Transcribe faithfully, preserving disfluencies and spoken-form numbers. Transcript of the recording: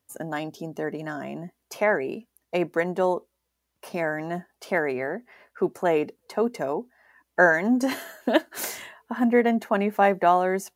in nineteen thirty-nine, Terry, a brindle cairn terrier who played Toto, earned one hundred twenty-five dollars